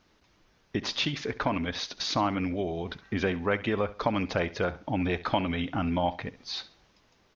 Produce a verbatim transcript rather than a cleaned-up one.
Its chief economist, Simon Ward, is a regular commentator on the economy and markets.